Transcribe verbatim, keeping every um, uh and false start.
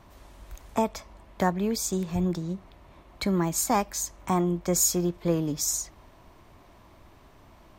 Add W C Handy to my Sax and the City playlists.